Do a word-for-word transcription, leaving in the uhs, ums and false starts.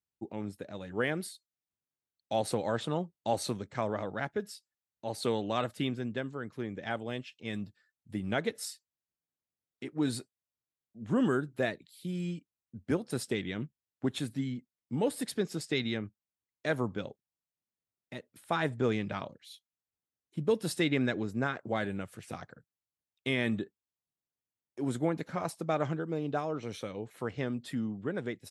who owns the L A Rams, also Arsenal, also the Colorado Rapids, also a lot of teams in Denver, including the Avalanche and the Nuggets. It was rumored that he built a stadium, which is the most expensive stadium ever built, at five billion dollars. He built a stadium that was not wide enough for soccer. And it was going to cost about one hundred million dollars or so for him to renovate the